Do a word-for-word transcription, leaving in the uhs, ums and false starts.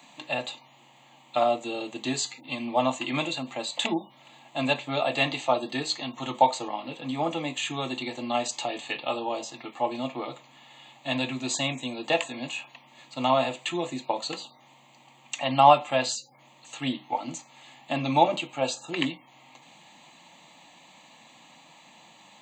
at uh, the, the disk in one of the images and press two, and that will identify the disk and put a box around it. And you want to make sure that you get a nice tight fit, otherwise it will probably not work. And I do the same thing with the depth image. So now I have two of these boxes, and now I press three once. And the moment you press three,